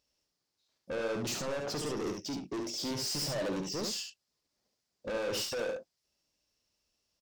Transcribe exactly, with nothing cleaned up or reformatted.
e, düşmanları kısa sürede etki, etkisiz hale getirir. E, işte